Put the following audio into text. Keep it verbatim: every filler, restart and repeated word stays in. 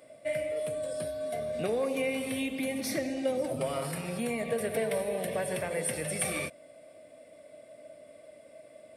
诺言已变成了谎言。多谢飞鸿发射带来四个机器。